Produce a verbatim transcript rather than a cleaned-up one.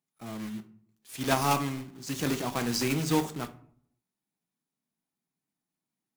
Ähm, viele haben sicherlich auch eine Sehnsucht nach